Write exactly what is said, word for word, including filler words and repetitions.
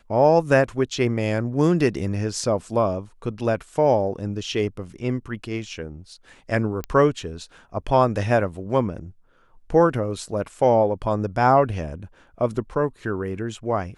All that which a man wounded in his self-love could let fall in the shape of imprecations and reproaches upon the head of a woman, Porthos let fall upon the bowed head of the procurator's wife.